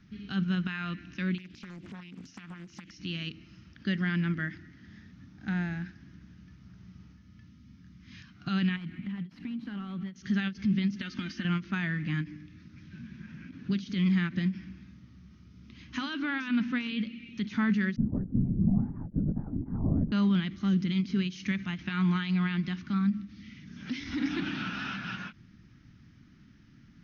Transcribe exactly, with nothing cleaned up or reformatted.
of about thirty-two point seven six eight, good round number. Uh, oh, and I had to screenshot all of this because I was convinced I was going to set it on fire again, which didn't happen. However, I'm afraid the charger isn't working anymore. As of about an hour ago, when I plugged it into a strip I found lying around DEF CON.